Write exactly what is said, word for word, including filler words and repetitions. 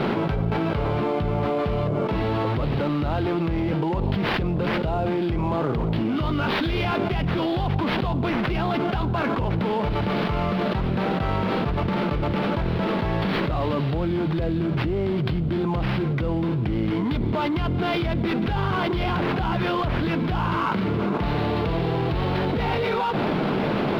Наливные блоки всем доставили мороки, но нашли опять уловку, чтобы сделать там парковку. Стала болью для людей гибель массы голубей. Непонятная беда не оставила следа.